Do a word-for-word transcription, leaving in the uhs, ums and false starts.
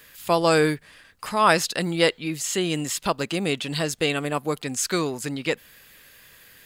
follow Christ, and yet you see in this public image, and has been, I mean, I've worked in schools, and you get